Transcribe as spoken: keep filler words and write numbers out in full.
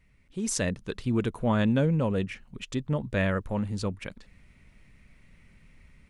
He said that he would acquire no knowledge which did not bear upon his object.